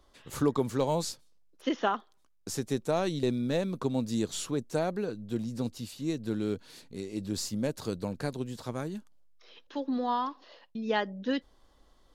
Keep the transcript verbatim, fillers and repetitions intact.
Flo comme Florence ? C'est ça. Cet état, il est même, comment dire, souhaitable de l'identifier et de, le, et, et de s'y mettre dans le cadre du travail ? Pour moi, il y a deux